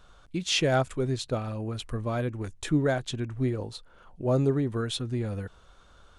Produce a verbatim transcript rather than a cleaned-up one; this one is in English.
Each shaft with its dial was provided with two ratcheted wheels, one the reverse of the other.